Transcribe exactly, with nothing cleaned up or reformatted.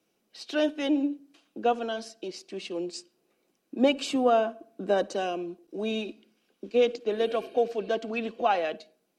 strengthen governance institutions, make sure that um, we get the letter of comfort that we required